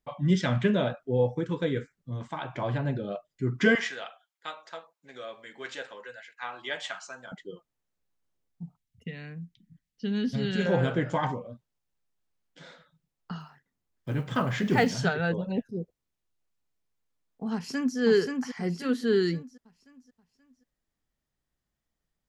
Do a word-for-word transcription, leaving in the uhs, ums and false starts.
你想真的，我回头可以呃发找一下那个就是真实的，他他那个美国街头真的是他连抢三辆车，天，真的嗯，最后好像被是抓住了，啊，反正判了十九年还太神了，是多少年？真的是哇，甚至还就是